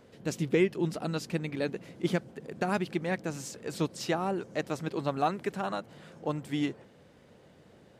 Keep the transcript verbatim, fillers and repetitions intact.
dass die Welt uns anders kennengelernt hat. Ich hab, da habe ich gemerkt, dass es sozial etwas mit unserem Land getan hat und wie